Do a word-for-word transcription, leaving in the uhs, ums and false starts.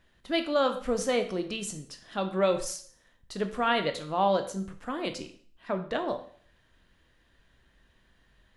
To make love prosaically decent, how gross! To deprive it of all its impropriety, how dull!